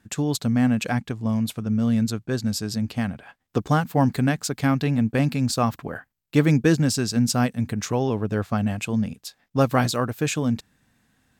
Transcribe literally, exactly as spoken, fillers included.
tools to manage active loans for the millions of businesses in Canada. The platform connects accounting and banking software, giving businesses insight and control over their financial needs. Levrise Artificial Intelligence